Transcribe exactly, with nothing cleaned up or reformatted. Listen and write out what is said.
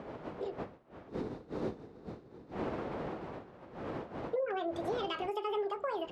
Não é muito dinheiro, dá pra você fazer muita coisa.